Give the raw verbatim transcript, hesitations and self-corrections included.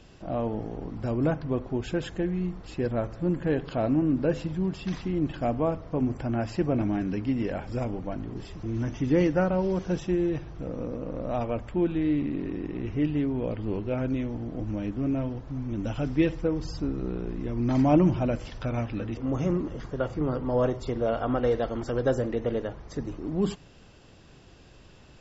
او دولت به کوشش کوي چې راتلونکی قانون داسې جوړ شي چې انتخابات په متناسبه نمایندګي د احزابو باندې وشي. نتیجه یې دا راووته چې هغه ټولې هیلې او ارزوګانې او امیدونه دغه بیرته اوس یو نامعلوم حالت کې قرار لري. مهم اختلافي موارد چې له امله یې دغه مسوده ځنډېدلې ده څه دي؟ اوس